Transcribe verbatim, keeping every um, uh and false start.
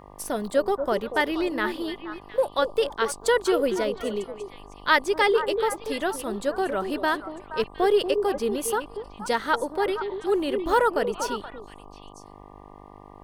ସଂଯୋଗ କରିପାରିଲି ନାହିଁ, ମୁଁ ଅତି ଆଶ୍ଚର୍ଯ୍ୟ ହୋଇଯାଇଥିଲି। ଆଜିକାଲି ଏକ ସ୍ଥିର ସଂଯୋଗ ରହିବା ଏପରି ଏକ ଜିନିଷ ଯାହା ଉପରେ ମୁଁ ନିର୍ଭର କରିଛି।